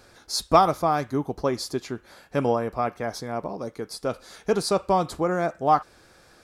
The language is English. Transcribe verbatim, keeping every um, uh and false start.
Spotify, Google Play, Stitcher, Himalaya Podcasting app, all that good stuff. Hit us up on Twitter at Lock.